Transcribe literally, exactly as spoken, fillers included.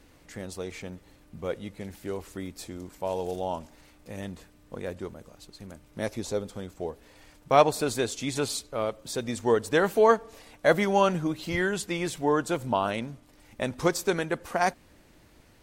translation, but you can feel free to follow along. And, oh yeah, I do have my glasses. Amen. Matthew seven twenty-four. The Bible says this. Jesus uh, said these words, "Therefore, everyone who hears these words of mine and puts them into practice